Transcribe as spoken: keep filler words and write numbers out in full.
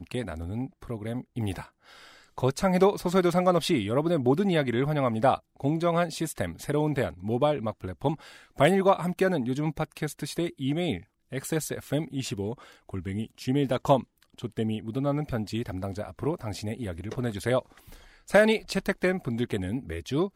함께 나누는 프로그램입니다. 거창해도 소소해도 상관없이 여러분의 모든 이야기를 환영합니다. 공정한 시스템, 새로운 대안, 모바일 음악 플랫폼 바이닐과 함께하는 요즘 팟캐스트 시대 이메일 엑스에스에프엠 이십오 골뱅이 지메일 닷컴 조땜이 묻어나는 편지 담당자 앞으로 당신의 이야기를 보내주세요. 사연이 채택된 분들께는 매주